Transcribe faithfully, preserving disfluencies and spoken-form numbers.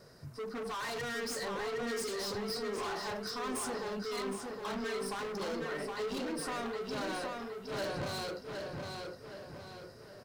for providers and organizations who have constantly been underfunded, and even from the, the, the, the